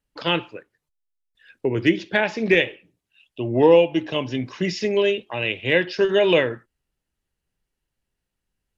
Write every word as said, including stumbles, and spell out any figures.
conflict. But with each passing day, the world becomes increasingly on a hair trigger alert